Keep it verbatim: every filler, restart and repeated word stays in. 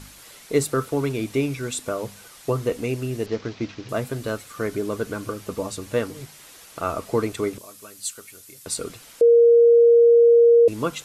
is performing a dangerous spell, one that may mean the difference between life and death for a beloved member of the Blossom family, uh, according to a logline description of the episode. A much